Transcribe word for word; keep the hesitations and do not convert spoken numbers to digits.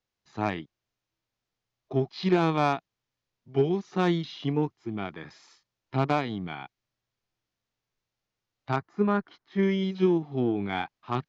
さい。こちらは防災下妻です。ただいま、竜巻注意情報が発